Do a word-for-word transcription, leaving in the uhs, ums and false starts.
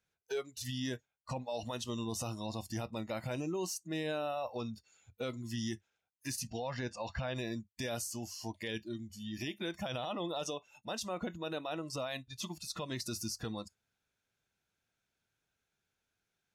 Irgendwie kommen auch manchmal nur noch Sachen raus, auf die hat man gar keine Lust mehr und irgendwie ist die Branche jetzt auch keine, in der es so vor Geld irgendwie regnet, keine Ahnung. Also manchmal könnte man der Meinung sein, die Zukunft des Comics, das, das können wir uns